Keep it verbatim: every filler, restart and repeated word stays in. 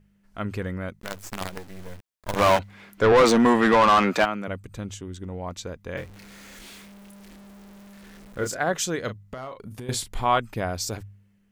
I'm kidding, that that's not it either. Although, there was a movie going on in town that I potentially was going to watch that day. It was actually about this podcast. I've